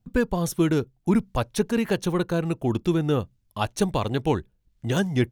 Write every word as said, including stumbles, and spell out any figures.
പേ password ഒരു പച്ചക്കറി കച്ചവടക്കാരന് കൊടുത്തുവെന്ന് അച്ഛൻ പറഞ്ഞപ്പോൾ ഞാൻ ഞെട്ടി.